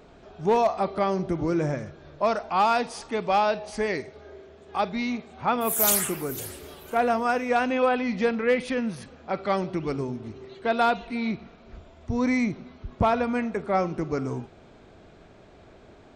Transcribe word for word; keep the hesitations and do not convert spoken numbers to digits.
वो अकाउंटेबल है और आज के बाद से अभी हम अकाउंटेबल हैं। कल हमारी आने वाली जनरेशन्स अकाउंटेबल होंगी, कल आपकी पूरी पार्लियामेंट अकाउंटेबल होगी।